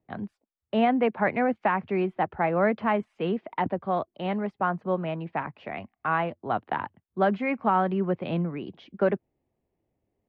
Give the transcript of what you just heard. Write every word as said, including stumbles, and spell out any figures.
brands. And they partner with factories that prioritize safe, ethical, and responsible manufacturing. I love that. Luxury quality within reach. Go to